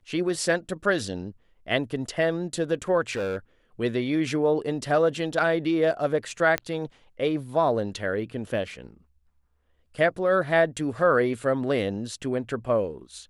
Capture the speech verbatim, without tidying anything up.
She was sent to prison and condemned to the torture with the usual intelligent idea of extracting a voluntary confession. Kepler had to hurry from Linz to interpose.